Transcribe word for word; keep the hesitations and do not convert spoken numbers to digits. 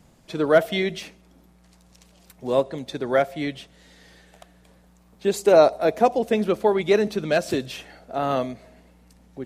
To the Refuge. Welcome to the Refuge. Just a, a couple things before we get into the message, um, which